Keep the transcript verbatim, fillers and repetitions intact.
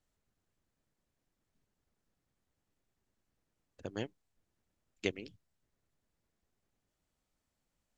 تمام. جميل.